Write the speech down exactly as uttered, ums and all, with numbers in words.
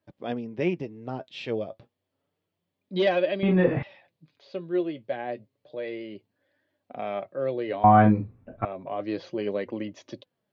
I mean, they did not show up. Yeah, I mean, some really bad play uh, early on, um, obviously, like leads to